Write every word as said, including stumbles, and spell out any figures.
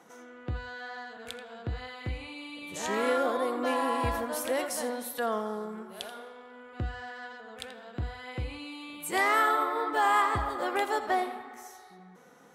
shielding me from sticks and stones. Down by the riverbanks,